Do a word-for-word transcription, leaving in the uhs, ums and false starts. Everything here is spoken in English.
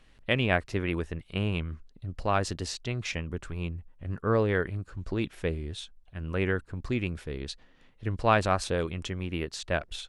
Any activity with an aim implies a distinction between an earlier incomplete phase and later completing phase. It implies also intermediate steps.